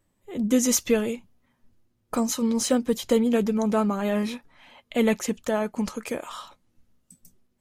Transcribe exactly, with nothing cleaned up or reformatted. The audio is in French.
Désespérée, quand son ancien petit ami la demanda en mariage, elle accepta à contre-cœur.